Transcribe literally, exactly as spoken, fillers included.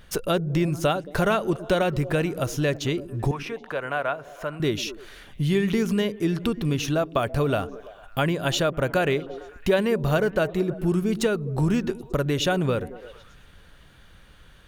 अद-दीनचा खरा उत्तराधिकारी असल्याचे घोषित करणारा संदेश यिल्डीझने इल्तुतमिशला पाठवला आणि अशा प्रकारे त्याने भारतातील पूर्वीच्या घुरीद प्रदेशांवर